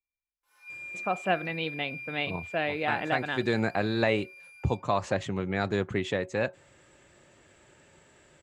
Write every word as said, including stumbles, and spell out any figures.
It's past seven in the evening for me. Oh, so well, yeah, thanks, eleven. Thanks for doing a late podcast session with me. I do appreciate it.